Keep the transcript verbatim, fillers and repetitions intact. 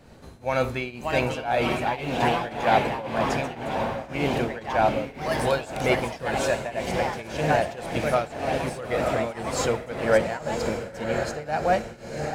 one of the things that I, I didn't do a great job of, or my team we didn't do a great job of, was making sure to set that expectation that just because people are getting promoted so quickly right now, that it's going to continue to stay that way.